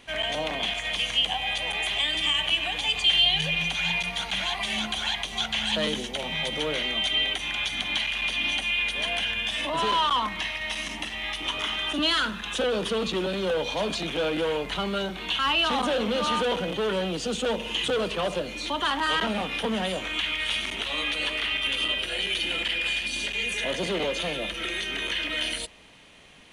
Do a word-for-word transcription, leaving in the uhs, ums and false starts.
塞一顶哇，好多人啊！哇，怎么样？这个周杰伦有好几个，有他们，还有，其实这里面其实有很多人，你是说做了调整？我把它，我看看后面还有。哦，这是我唱的。